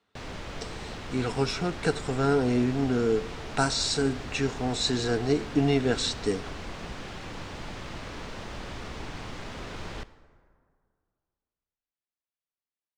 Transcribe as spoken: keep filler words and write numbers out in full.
Il reçoit quatre-vingt-une passes durant ses années universitaires.